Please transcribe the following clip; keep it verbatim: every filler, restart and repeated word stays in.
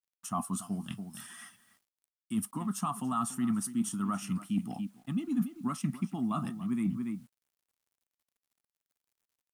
Gorbachev was holding. If Gorbachev allows freedom of speech to the Russian people, and maybe the Russian people love it, maybe they, maybe they